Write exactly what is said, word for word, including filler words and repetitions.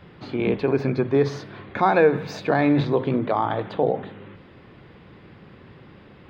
here to listen to this kind of strange-looking guy talk.